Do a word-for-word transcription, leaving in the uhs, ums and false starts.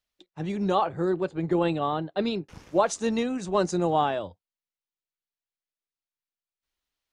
Have you not heard what's been going on? I mean, watch the news once in a while.